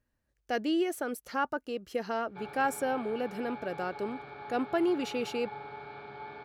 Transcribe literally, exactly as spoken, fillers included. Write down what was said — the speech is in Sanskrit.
तदीयसंस्थापकेभ्यः विकास मूलधनं प्रदातुं कम्पनी विशेषेभ्यः